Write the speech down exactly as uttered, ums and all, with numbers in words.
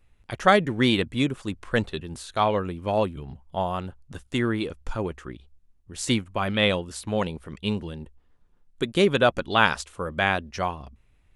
I tried to read a beautifully printed and scholarly volume on The Theory of Poetry, received by mail this morning from England, but gave it up at last for a bad job.